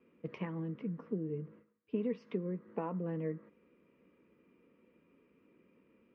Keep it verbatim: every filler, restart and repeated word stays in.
The talent included Peter Stewart, Bob Leonard,